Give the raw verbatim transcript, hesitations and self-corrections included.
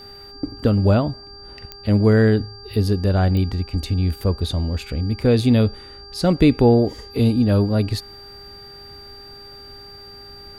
done well, and where is it that I need to continue to focus on more strength? Because, you know, some people, you know, like